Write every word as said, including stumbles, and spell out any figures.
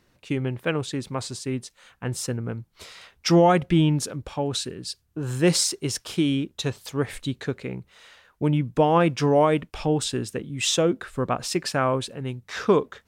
cumin, fennel seeds, mustard seeds, and cinnamon. Dried beans and pulses. This is key to thrifty cooking. When you buy dried pulses that you soak for about six hours and then cook